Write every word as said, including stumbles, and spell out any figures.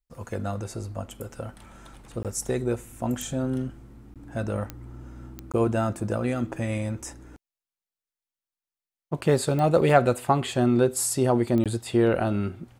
Okay, now this is much better. So let's take the function header, go down to W M Paint. Okay, so now that we have that function, let's see how we can use it here and